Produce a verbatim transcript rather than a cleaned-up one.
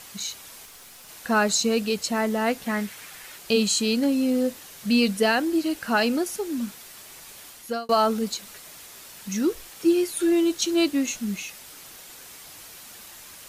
çıkmış. Karşıya geçerlerken eşeğin ayağı birdenbire kaymasın mı? Zavallıcık cup diye suyun içine düşmüş.